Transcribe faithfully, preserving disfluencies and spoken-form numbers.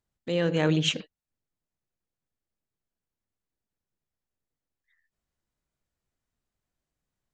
Veo diablillo.